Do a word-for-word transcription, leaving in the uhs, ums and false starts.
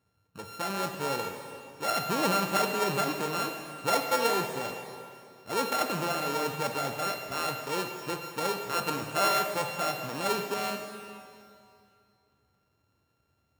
The sun was rolling. Yeah, he was on quite the adventure, man. Quite the road trip. I wish I could go on a road trip like that. Five states, six states, up in the car, just past the nation.